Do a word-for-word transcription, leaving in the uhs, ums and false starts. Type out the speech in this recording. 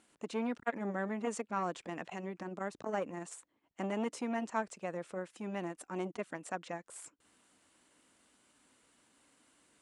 The junior partner murmured his acknowledgement of Henry Dunbar's politeness, and then the two men talked together for a few minutes on indifferent subjects.